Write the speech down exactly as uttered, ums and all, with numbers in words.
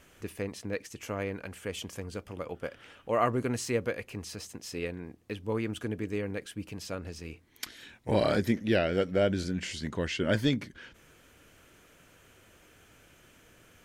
defence next to try and, and freshen things up a little bit? Or are we going to see a bit of consistency? And is Williams going to be there next week in San Jose? Well, I think, yeah, that that is an interesting question. I think